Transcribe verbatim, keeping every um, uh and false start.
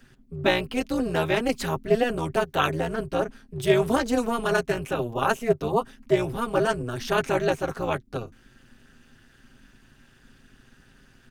बँकेतून नव्याने छापलेल्या नोटा काढल्यानंतर जेव्हा जेव्हा मला त्यांचा वास येतो, तेव्हा मला नशा चढल्यासारखं वाटतं.